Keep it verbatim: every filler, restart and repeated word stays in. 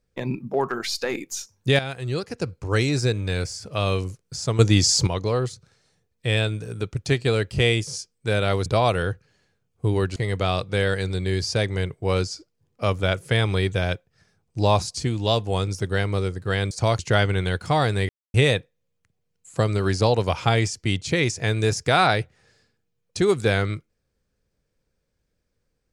in border states. Yeah, and you look at the brazenness of some of these smugglers, and the particular case that I was daughter, who we're talking about there in the news segment, was of that family that lost two loved ones, the grandmother, the grandtalks, driving in their car, and they hit from the result of a high-speed chase. And this guy, two of them,